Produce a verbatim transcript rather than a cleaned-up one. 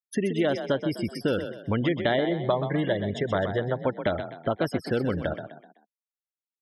दुसरी जी असता ती सिक्सर म्हणजे डायरेक्ट बाउंड्री लायनीचे भायर जेन्ना पडटा ताका सिक्सर म्हणटात.